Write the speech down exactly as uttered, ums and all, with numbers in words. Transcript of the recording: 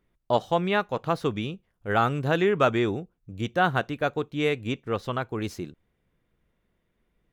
অসমীয়া কথাছবি ৰাংঢালীৰ বাবেও গীতা হাতীকাকতিয়ে গীত ৰচনা কৰিছিল।